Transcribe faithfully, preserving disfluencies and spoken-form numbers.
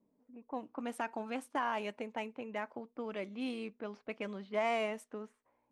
E com- começar a conversar, ia tentar entender a cultura ali pelos pequenos gestos.